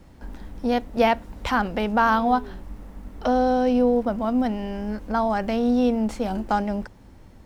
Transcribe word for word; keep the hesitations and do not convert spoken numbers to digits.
แยบแยบถามไปบ้างว่าเออยูแบบว่าเหมือนเราอะได้ยินเสียงตอนกลาง